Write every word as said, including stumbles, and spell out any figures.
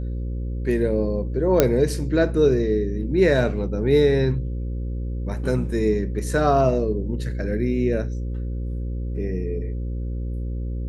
Pero, pero bueno, es un plato de, de invierno también, bastante pesado, con muchas calorías. eh,